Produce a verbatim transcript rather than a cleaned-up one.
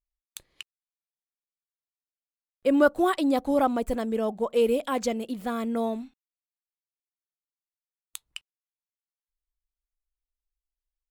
Imwe kwa inya kũhũra maita na mĩrongo ĩrĩ anja nĩ ithano.